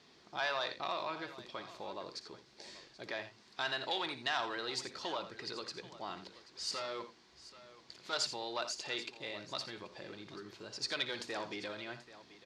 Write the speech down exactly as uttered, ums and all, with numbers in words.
I like, oh, I'll go for zero point four, that looks cool. Okay, and then all we need now really is the colour because it looks a bit bland. So, first of all, let's take in, let's move up here, we need room for this. It's going to go into the albedo anyway.